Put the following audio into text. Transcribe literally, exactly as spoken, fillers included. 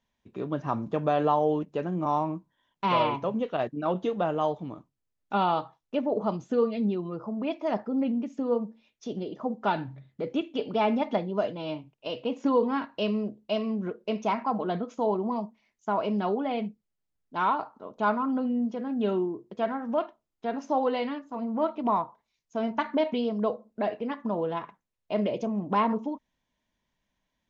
Kiểu mình hầm trong ba lâu cho nó ngon. Rồi À, tốt nhất là nấu trước ba lâu không ạ? ờ, cái vụ hầm xương nha, nhiều người không biết, thế là cứ ninh cái xương. Chị nghĩ không cần, để tiết kiệm ga nhất là như vậy nè. Ẹ, cái xương á, em em rửa- em tráng qua một lần nước sôi đúng không, sau em nấu lên đó, cho nó ninh cho nó nhừ, cho nó vớt, cho nó sôi lên á, xong em vớt cái bọt, xong em tắt bếp đi, em độ đậy cái nắp nồi lại, em để trong ba mươi phút